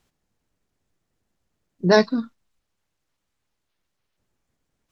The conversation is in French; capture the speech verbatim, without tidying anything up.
D'accord.